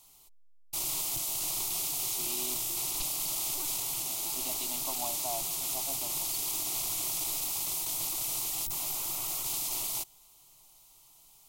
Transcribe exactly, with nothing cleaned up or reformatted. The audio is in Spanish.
Sí, sí que tienen como esas, esas reservas.